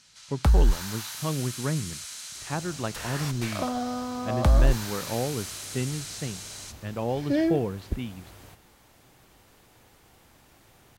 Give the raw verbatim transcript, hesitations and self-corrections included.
For Colum was hung with raiment, tattered like autumn leaves, uh, and his men were all as thin as saints, and all as poor as thieves.